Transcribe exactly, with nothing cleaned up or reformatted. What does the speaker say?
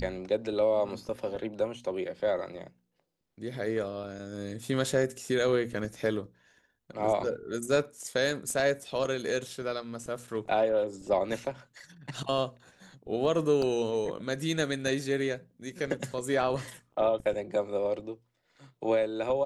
يعني بجد اللي هو مصطفى غريب ده مش طبيعي فعلا يعني. دي حقيقة آه، يعني في مشاهد كتير قوي كانت حلوة. اه. بالذات بالذات فاهم ساعة حوار القرش ده لما سافروا. ايوه الزعنفة. اه. وبرضه مدينة من نيجيريا دي كانت فظيعة برضه. اه كانت جامدة برضه. واللي هو